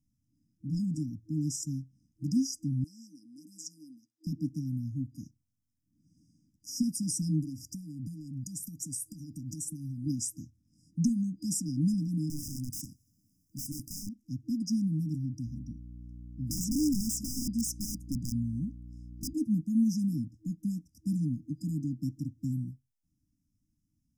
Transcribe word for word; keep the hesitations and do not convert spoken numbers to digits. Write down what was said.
Věděl Pulisi, když to málo narazilo na kapitána Hooka. Vše, co Sandry chtělo, bylo dostat se z tohoto desného místa. Domů ke své milované rukavice. Řekl a pak John navrhl dohodu. Vezme nás lidi zpátky domů, pokud mu pomůže najít poklad, který mu ukradl Petr Pan.